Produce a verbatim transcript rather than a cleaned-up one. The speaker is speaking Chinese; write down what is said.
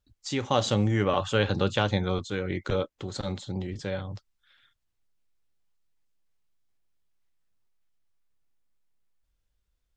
计划生育吧，所以很多家庭都只有一个独生子女这样的。